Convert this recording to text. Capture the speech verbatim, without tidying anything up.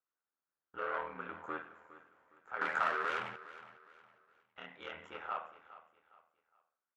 Lorong Melukut, Farika Road, and E M K Hub.